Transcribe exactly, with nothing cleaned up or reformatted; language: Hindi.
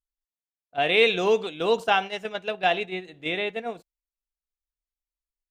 अरे लोग लोग सामने से मतलब गाली दे दे रहे थे ना उसको।